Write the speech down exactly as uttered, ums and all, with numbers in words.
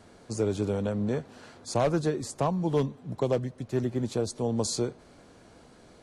derecede önemli. Sadece İstanbul'un bu kadar büyük bir tehlikenin içerisinde olması